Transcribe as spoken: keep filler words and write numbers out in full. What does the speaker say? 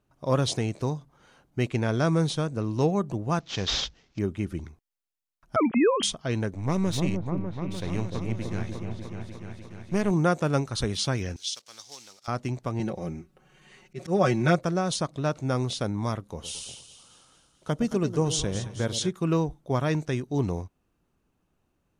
Oras na ito, may kinalaman sa The Lord watches your giving. Ang Diyos ay nagmamasid sa iyong pag-ibigay. Merong natalang kasaysayan sa panahon ng ating Panginoon. Ito ay natala sa aklat ng San Marcos. Kapitulo twelve, versikulo forty-one.